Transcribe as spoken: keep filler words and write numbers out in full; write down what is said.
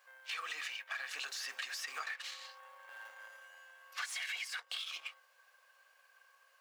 Eu o levei para a Vila dos Hebreus, senhora. Você fez o quê?